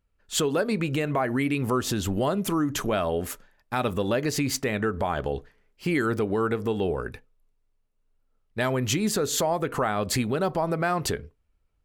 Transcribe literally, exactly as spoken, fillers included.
So let me begin by reading verses one through twelve out of the Legacy Standard Bible. Hear the word of the Lord. Now when Jesus saw the crowds, he went up on the mountain.